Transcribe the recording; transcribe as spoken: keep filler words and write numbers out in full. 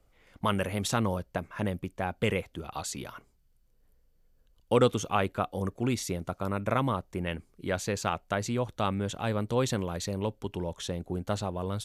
Mannerheim sanoo, että hänen pitää perehtyä asiaan. Odotusaika on kulissien takana dramaattinen, ja se saattaisi johtaa myös aivan toisenlaiseen lopputulokseen kuin tasavallan